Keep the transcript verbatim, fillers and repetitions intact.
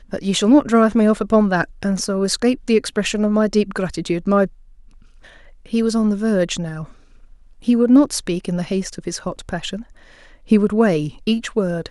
But ye shall not drive me off upon that, and so escape the expression of my deep gratitude, my—" He was on the verge now. He would not speak in the haste of his hot passion. He would weigh each word,